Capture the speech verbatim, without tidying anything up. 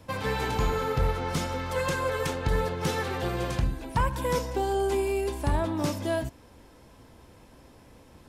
I can't believe I moved the